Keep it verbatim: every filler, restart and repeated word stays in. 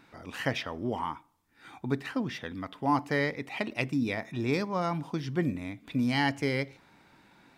الخشوعة وبتخوش المطواطة تحل أدية ليوة مخش بنة بنياتي